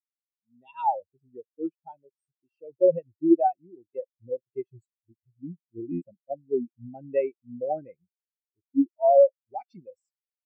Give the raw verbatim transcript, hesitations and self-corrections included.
now, if this is your first time listening to the show, go ahead and do that. You will get notifications because we release them every Monday morning. If you are watching this